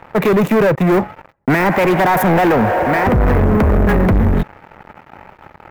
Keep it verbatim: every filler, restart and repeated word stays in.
अकेली क्यों रहती हो? मैं तेरी तरह सिंगल हूँ। मैं